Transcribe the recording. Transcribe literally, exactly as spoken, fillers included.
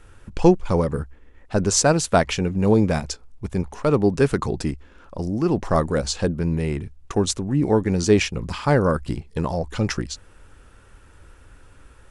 Pope, however, had the satisfaction of knowing that, with incredible difficulty, a little progress had been made towards the reorganization of the hierarchy in all countries.